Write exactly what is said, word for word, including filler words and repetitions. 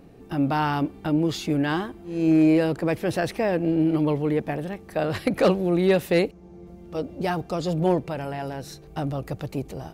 Em va emocionar i el que vaig pensar és que no me'l volia perdre, que, que el volia fer. Però hi ha coses molt paral·leles amb el que ha patit la,